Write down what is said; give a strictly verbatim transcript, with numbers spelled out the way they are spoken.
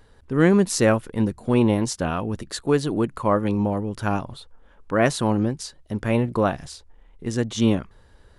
The room itself in the Queen Anne style with exquisite wood carving marble tiles, brass ornaments, and painted glass is a gem.